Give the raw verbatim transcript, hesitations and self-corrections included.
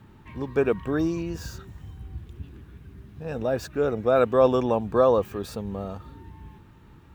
A little bit of breeze. Man, life's good. I'm glad I brought a little umbrella for some uh,